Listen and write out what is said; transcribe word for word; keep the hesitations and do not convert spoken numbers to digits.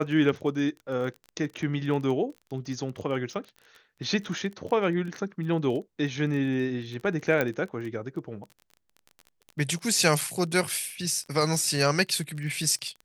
il a fraudé euh, quelques millions d'euros, donc disons trois virgule cinq. J'ai touché trois virgule cinq millions d'euros et je n'ai j'ai pas déclaré à l'État, quoi, j'ai gardé que pour moi. Mais du coup, si un fraudeur fisc... Enfin non, si un mec qui s'occupe du fisc